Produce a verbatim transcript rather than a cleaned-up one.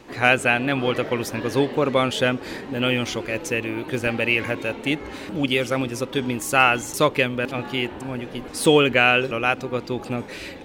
házán nem voltak valószínűleg az ókorban sem, de nagyon sok egyszerű közember élhetett itt. Úgy érzem, hogy ez a több mint száz szakember, akit mondjuk itt szolgál a látogatóknak,